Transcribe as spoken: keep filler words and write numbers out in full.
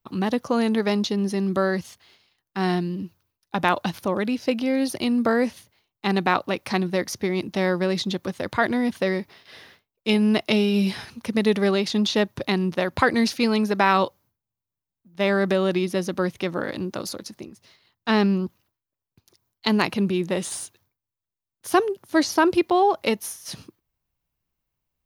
medical interventions in birth, um, about authority figures in birth, and about like kind of their experience, their relationship with their partner, if they're in a committed relationship, and their partner's feelings about their abilities as a birth giver and those sorts of things. Um, and that can be this, some, for some people, it's